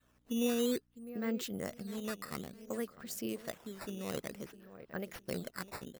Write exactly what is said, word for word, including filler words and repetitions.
He merely mentioned it and made no comment, but Blake perceived that he was annoyed at his unexplained absence.